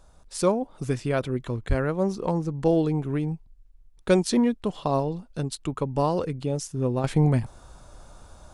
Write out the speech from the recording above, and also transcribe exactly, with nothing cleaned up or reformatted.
So the theatrical caravans on the bowling green continued to howl and to cabal against the laughing man.